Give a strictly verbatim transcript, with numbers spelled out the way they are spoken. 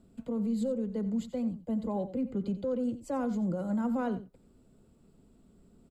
provizoriu de Bușteni pentru a opri plutitorii să ajungă în aval.